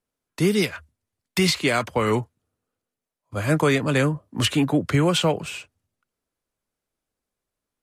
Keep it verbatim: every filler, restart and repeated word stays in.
Det der, det skal jeg prøve. Hvad han går hjem og laver? Måske en god pebersovs?